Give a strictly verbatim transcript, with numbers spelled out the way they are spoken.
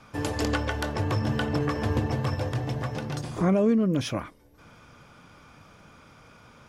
عناوين النشرة.